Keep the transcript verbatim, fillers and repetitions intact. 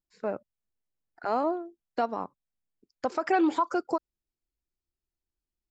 ف اه طبعا. طب فاكرة المحقق